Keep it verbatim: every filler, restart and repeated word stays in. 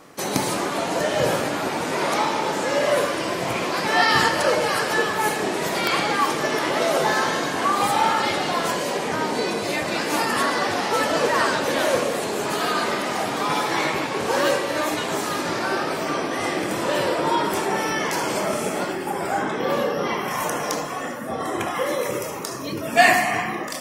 Best.